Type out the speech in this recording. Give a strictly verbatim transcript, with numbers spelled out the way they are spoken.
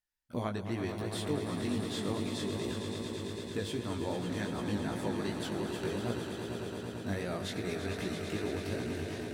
och hade blivit ett stående inslag i serien. Dessutom var hon en av mina favoritskådespelare när jag skrev repliker åt henne.